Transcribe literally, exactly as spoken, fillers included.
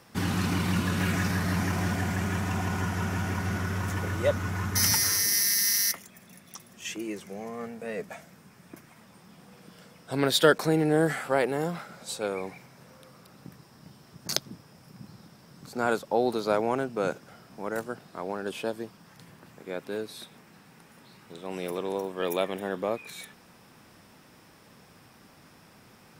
Yep. She is one babe. I'm gonna start cleaning her right now, so it's not as old as I wanted, but whatever. I wanted a Chevy. I got this. It was only a little over eleven hundred bucks.